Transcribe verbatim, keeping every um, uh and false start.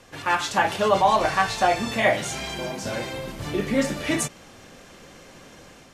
Hashtag kill them all or hashtag who cares? Oh, I'm sorry. It appears the Pittsburgh